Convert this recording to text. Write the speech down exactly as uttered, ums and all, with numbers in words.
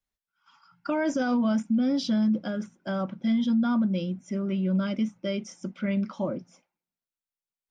Garza was mentioned as a potential nominee to the United States Supreme Court.